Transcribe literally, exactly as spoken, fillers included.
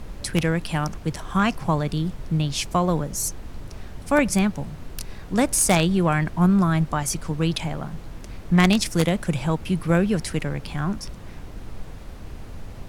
Twitter account with high-quality niche followers. For example, let's say you are an online bicycle retailer. Manage Flitter could help you grow your Twitter account